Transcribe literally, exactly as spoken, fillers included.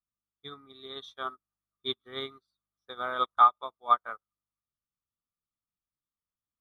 humiliation, he drinks several cups of water.